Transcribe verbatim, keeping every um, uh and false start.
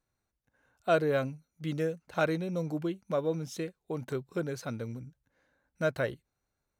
आरो आं बिनो थारैनो नंगुबै माबा मोनसे अनथोब होनो सानदोंमोन, नाथाय